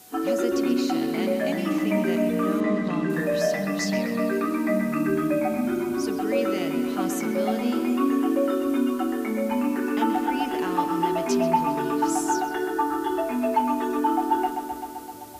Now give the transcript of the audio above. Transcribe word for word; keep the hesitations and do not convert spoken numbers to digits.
hesitation, and anything that no longer serves you. So breathe in possibility and breathe out limiting beliefs.